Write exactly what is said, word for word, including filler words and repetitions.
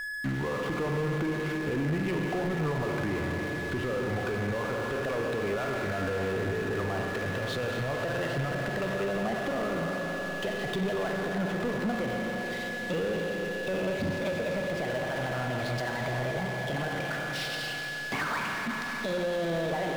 Básicamente, el niño coge y lo malcría. Tú sabes, como que no respeta la autoridad al final de, de, de los maestros. Entonces, no te si no respeta la autoridad de los maestros, ¿a quién ya lo va a respetar en el futuro? ¿No entiendes? Eh, es, es, es especial lo que pasa con los niños, sinceramente, la verdad, que no me lo explico. Pero bueno, eh, a ver,